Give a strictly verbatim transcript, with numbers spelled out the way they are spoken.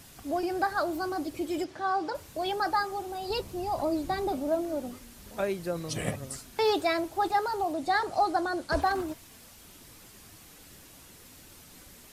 Boyum daha uzamadı, küçücük kaldım. Boyumadan vurmaya yetmiyor, o yüzden de vuramıyorum. Ay canım. Büyüyeceğim, kocaman olacağım, o zaman adam